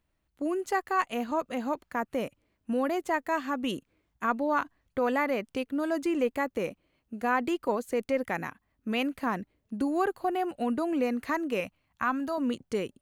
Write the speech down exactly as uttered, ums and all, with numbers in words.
ᱯᱩᱱ ᱪᱟᱠᱟ ᱮᱦᱚᱵ ᱮᱦᱚᱵ ᱠᱟᱛᱮ ᱢᱚᱬᱮ ᱪᱟᱠᱟ ᱦᱟᱹᱵᱤᱡ ᱟᱵᱚᱣᱟᱜ ᱴᱚᱞᱟᱨᱮ ᱴᱮᱠᱱᱳᱞᱚᱡᱤ ᱞᱮᱠᱟᱛᱮ ᱜᱟᱹᱰᱤ ᱠᱚ ᱥᱮᱴᱮᱨ ᱠᱟᱱᱟ, ᱢᱮᱱᱠᱷᱟᱱ ᱫᱩᱣᱟᱹᱨ ᱠᱷᱚᱱᱮᱢ ᱚᱰᱳᱝ ᱞᱮᱱᱠᱷᱟᱱ ᱜᱮ ᱟᱢ ᱫᱚ ᱢᱤᱫᱴᱮᱡ